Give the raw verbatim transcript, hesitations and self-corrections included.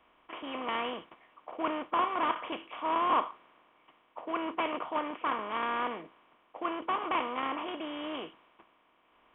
ทีมไงคุณต้องรับผิดชอบคุณเป็นคนสั่งงานคุณต้องแบ่งงานให้ดี